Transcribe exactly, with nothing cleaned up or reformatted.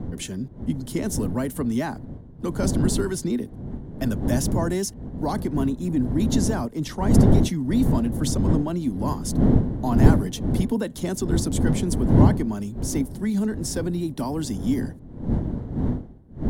you can cancel it right from the app. No customer service needed. And the best part is, Rocket Money even reaches out and tries to get you refunded for some of the money you lost. On average, people that cancel their subscriptions with Rocket Money save three hundred seventy-eight dollars a year.